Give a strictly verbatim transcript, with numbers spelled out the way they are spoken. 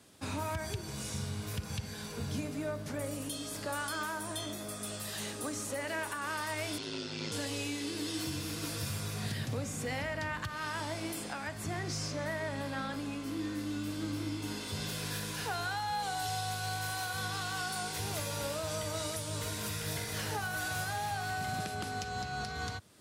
We give your praise, God. We set our eyes on you. We set our eyes, our attention on you.